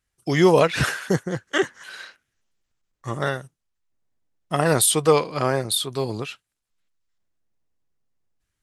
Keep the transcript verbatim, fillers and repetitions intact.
Uyu var. Aynen. Aynen su da aynen su da olur.